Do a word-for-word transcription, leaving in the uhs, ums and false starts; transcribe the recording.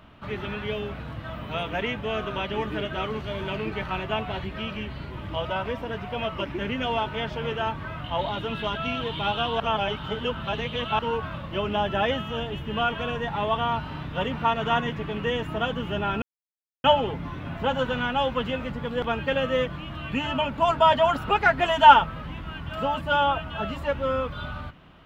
زموږ یو غریب د باجوړ سره دارو لرونکي خاندان پاتې کېږي او د هغې سره چې کومه بدترینه واقعه شوې ده او اعظم سواتي په هغه خدای کې یو ناجایز استعمال کړی دی او هغه غریب خاندان یې چې کوم دی سره د زنانه و سره د زنانه و په جیل کې چې کوم دی بند کړی دی دوی زموږ ټول باجوړ سپکه کړې ده. زه اوس حاجي صاحب